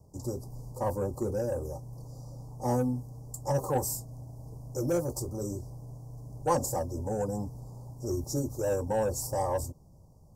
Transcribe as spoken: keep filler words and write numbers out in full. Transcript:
good, cover a good area. Um, and of course, inevitably, one Sunday morning, the G P O Morris one thousand